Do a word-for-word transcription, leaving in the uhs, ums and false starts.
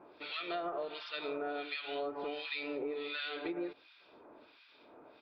وما أرسلنا من رسول إلا بلسان